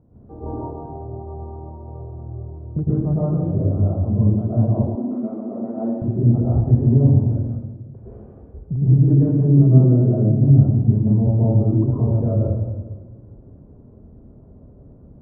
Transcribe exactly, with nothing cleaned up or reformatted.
Mit dem Vertragsschema wurde eine Ausdruckskraft erreicht bis in das achtzehnte Jahrhundert. Die Dirigentin Manuela Lima mit dem Ensemble Concerta